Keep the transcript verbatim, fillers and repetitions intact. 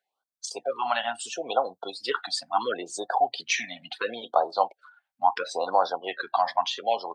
c'est pas vraiment les réseaux sociaux, mais là, on peut se dire que c'est vraiment les écrans qui tuent les vies de famille. Par exemple, moi, personnellement, j'aimerais que quand je rentre chez moi, je